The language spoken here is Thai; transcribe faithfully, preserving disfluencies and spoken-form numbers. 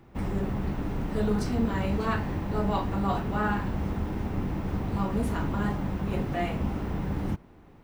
เธอรู้ใช่ไหมว่าเราบอกตลอดว่าเราไม่สามารถเปลี่ยนแปลง